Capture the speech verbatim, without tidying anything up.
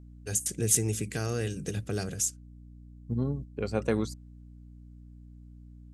las- el significado del- de las palabras. Ujú, o sea, ¿te gusta?